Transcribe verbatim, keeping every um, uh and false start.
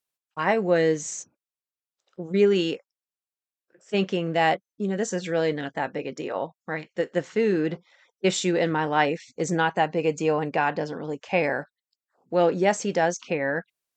I was really thinking that, you know, this is really not that big a deal, right? The the food issue in my life is not that big a deal and God doesn't really care. Well, yes, he does care.